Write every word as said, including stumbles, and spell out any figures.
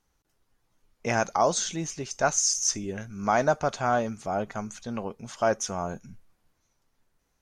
Er hat ausschließlich das Ziel, meiner Partei im Wahlkampf den Rücken frei zu halten.